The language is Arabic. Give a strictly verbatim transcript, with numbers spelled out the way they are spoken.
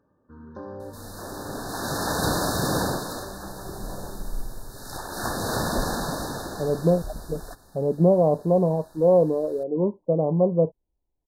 انا دماغي عطلانه، انا دماغي عطلانه عطلانه يعني. بص انا عمال